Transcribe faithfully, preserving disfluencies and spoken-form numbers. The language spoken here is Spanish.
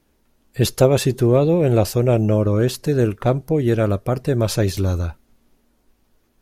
Estaba situado en la zona noroeste del campo y era la parte más aislada.